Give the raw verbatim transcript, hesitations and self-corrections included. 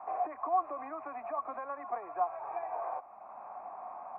Secondo minuto di gioco della ripresa.